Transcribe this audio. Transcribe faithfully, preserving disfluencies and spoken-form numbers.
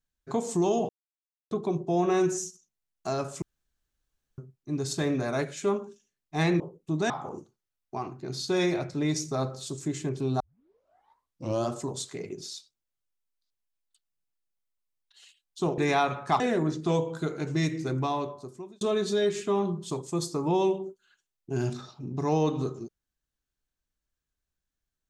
flow, two components uh, flow in the same direction, and to the one can say at least that sufficiently large uh, flow scales. So they are coupled. We'll talk a bit about the flow visualization. So first of all, uh, broad